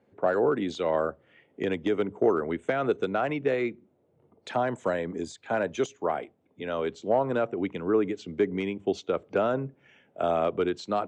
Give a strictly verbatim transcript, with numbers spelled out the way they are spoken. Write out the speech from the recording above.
priorities are in a given quarter. And we found that the ninety-day time frame is kind of just right. You know, it's long enough that we can really get some big, meaningful stuff done, uh, but it's not